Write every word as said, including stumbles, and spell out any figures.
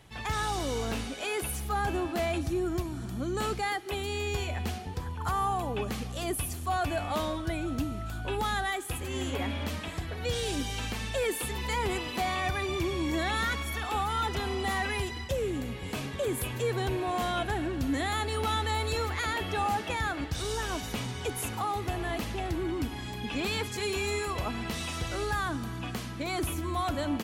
L is for the way you look at me. O is for the only one I see. V is very, very extraordinary. E is even more than anyone that you adore can love. It's all that I can give to you. Love is more than